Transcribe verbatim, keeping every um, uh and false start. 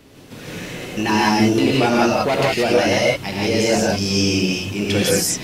na nilikuwa kwa tukiwa naye alieleza vi interest